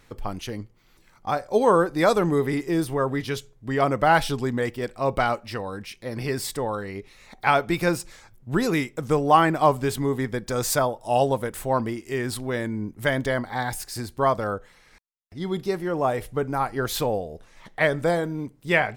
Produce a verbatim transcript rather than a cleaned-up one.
the punching. Uh, or the other movie is where we just, we unabashedly make it about George and his story. Uh, because really the line of this movie that does sell all of it for me is when Van Damme asks his brother, you would give your life, but not your soul. And then, yeah,